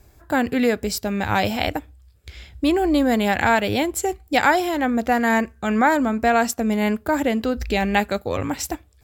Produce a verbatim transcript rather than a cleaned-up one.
rakkaan yliopistomme aiheita. Minun nimeni on Aare Jentse ja aiheenamme tänään on maailman pelastaminen kahden tutkijan näkökulmasta.